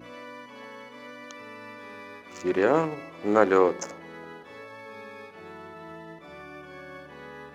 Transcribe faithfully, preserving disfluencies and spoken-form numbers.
сериал налет.